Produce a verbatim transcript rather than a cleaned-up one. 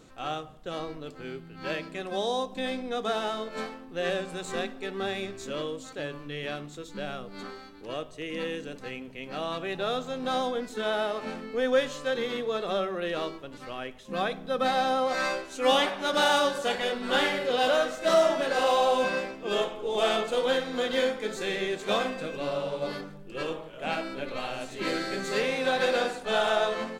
Out on the poop deck and walking about, there's the second mate so steady and so stout. What he is a thinking of he doesn't know himself. We wish that he would hurry up and strike, strike the bell. Strike the bell, second mate, let us go below. Look well to windward, you can see it's going to blow. Look at the glass, you can see that it has fell.